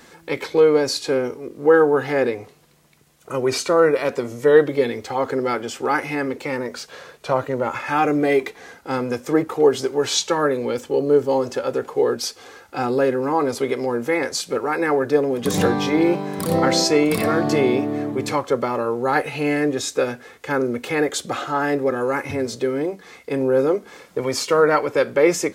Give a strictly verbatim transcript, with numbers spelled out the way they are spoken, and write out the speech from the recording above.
a clue as to where we're heading. Uh, we started at the very beginning talking about just right hand mechanics, talking about how to make um, the three chords that we're starting with. We'll move on to other chords uh, later on as we get more advanced, but right now we're dealing with just our G, our C, and our D. We talked about our right hand, just the kind of the mechanics behind what our right hand's doing in rhythm. Then we started out with that basic